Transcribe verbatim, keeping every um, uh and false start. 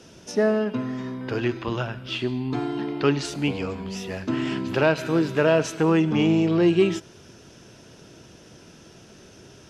То ли плачем, то ли смеемся. Здравствуй, здравствуй, милый.